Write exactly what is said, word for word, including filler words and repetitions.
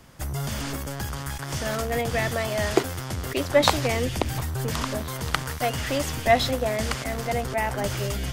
So I'm gonna grab my uh, crease brush again. Crease brush. My crease brush again. And I'm gonna grab like a